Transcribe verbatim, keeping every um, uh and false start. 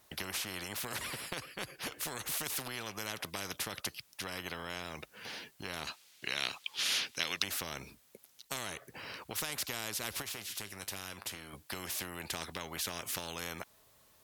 negotiating for for a fifth wheel and then have to buy the truck to drag it around. Yeah, yeah, that would be fun. All right. Well, thanks, guys. I appreciate you taking the time to go through and talk about what we saw at Fall In.